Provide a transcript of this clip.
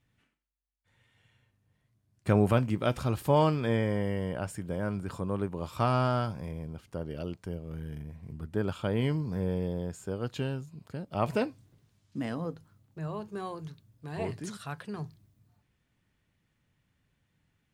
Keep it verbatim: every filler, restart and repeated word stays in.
כמובן גבעת חלפון, אסי דיין זיכרונו לברכה, נפתלי אלתר ייבדל לחיים, סרט ש... כן, אהבתם? מאוד. מאוד מאוד. מה, צחקנו.